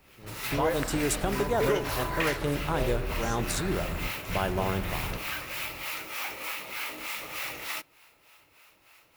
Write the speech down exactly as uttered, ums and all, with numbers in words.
Volunteers come together at Hurricane Ida Ground Zero by Lauren Clark.